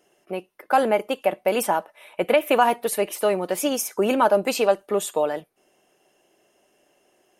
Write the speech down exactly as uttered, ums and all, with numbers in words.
Kalmer Tikerpe lisab, et rehvi vahetus võiks toimuda siis, kui ilmad on püsivalt plusspoolel.